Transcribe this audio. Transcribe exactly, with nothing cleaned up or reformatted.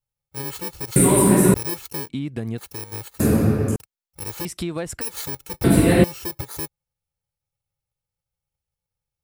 и Донецк. Российские войска